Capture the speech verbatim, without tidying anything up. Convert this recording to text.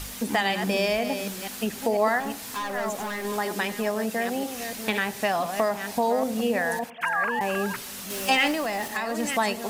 that I did before I was on like my healing journey, and I failed for a whole year. I, and I knew it. I was just like,